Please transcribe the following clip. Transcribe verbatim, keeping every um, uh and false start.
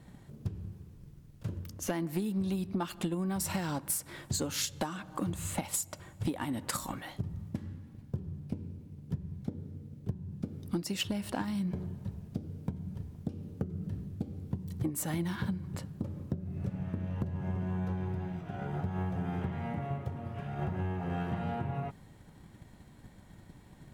Sein Wiegenlied macht Lunas Herz so stark und fest wie eine Trommel. Und sie schläft ein in seiner Hand.